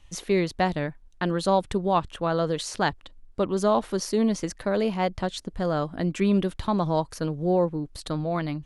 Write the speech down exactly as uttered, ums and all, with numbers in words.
his fears better, and resolved to watch while others slept, but was off as soon as his curly head touched the pillow, and dreamed of tomahawks and war whoops till morning.